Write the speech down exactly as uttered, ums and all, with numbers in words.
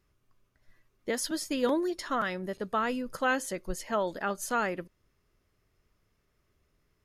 This was the only time that the Bayou Classic was held outside of